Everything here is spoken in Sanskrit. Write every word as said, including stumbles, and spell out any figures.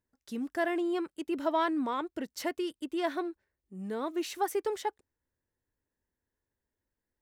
किं करणीयम् इति भवान् मां पृच्छति इति अहं न विश्वसितुं शक्नोमि।